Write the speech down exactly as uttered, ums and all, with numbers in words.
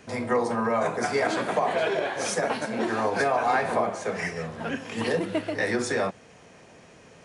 seventeen girls in a row, because he actually fucked seventeen girls. No, I fucked seventeen girls. You did? Yeah, you'll see how.